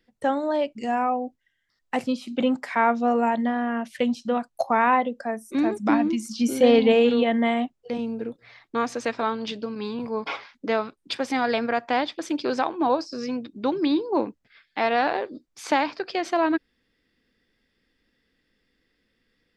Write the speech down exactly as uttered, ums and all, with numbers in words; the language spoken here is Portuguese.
Tão legal. A gente brincava lá na frente do aquário com as, com as Uhum, Barbies de sereia, lembro, né? lembro. Nossa, você falando de domingo, deu, tipo assim, eu lembro até, tipo assim, que os almoços em domingo era certo que ia ser lá na